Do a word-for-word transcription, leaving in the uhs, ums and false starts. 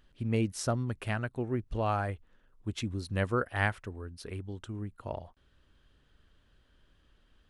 He made some mechanical reply which he was never afterwards able to recall.